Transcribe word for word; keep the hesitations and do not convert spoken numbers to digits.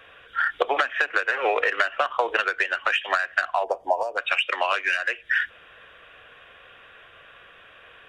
Bu məqsədlə də o Ermənistan xalqını və beynəlxalq ictimaiyyətini aldatmağa və çaşdırmağa yönəlik